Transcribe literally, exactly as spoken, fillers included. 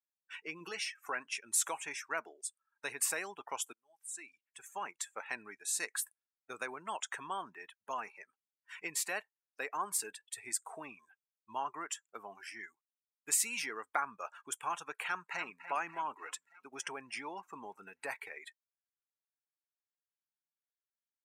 English, French and Scottish rebels, they had sailed across the North Sea to fight for Henry the Sixth, though they were not commanded by him. Instead, they answered to his queen, Margaret of Anjou. The seizure of Bamber was part of a campaign by Margaret that was to endure for more than a decade.